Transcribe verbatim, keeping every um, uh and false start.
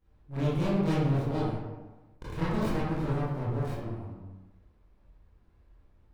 within the movement,